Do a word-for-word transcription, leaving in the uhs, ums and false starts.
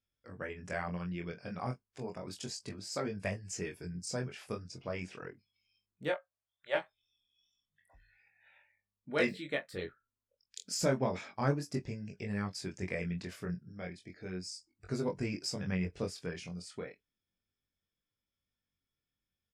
rain down on you, and I thought that was just, it was so inventive and so much fun to play through. Yep, yeah. Where it, did you get to? So, well, I was dipping in and out of the game in different modes because because I got the Sonic Mania Plus version on the Switch.